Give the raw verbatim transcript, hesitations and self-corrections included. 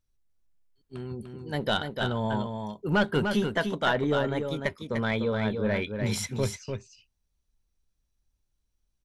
うん、なんか、なんかあのー、あのー、うまく聞いたことあるような、聞いたことないようなぐらいにしてほしい。